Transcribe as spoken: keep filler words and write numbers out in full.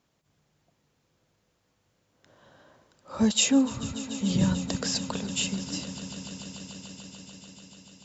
хочу яндекс включить